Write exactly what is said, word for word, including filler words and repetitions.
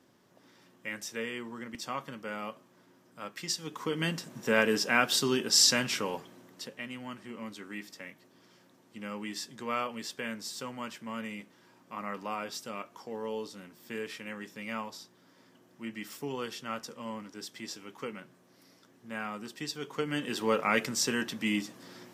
And today we're going to be talking about a piece of equipment that is absolutely essential to anyone who owns a reef tank. You know, we go out and we spend so much money on our livestock, corals and fish and everything else. We'd be foolish not to own this piece of equipment. Now, this piece of equipment is what I consider to be